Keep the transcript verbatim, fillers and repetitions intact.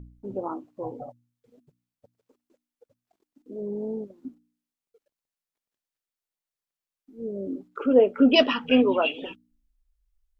이게 많고. 음, 음, 그래. 그게 바뀐 것 같아.